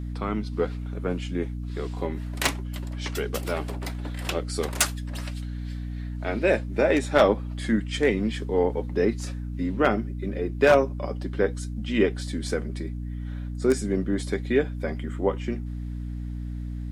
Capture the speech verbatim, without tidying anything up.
times, but eventually it'll come straight back down like so. And there, that is how to change or update the RAM in a Dell Optiplex G X two seventy. So this has been Bruce Tech here. Thank you for watching.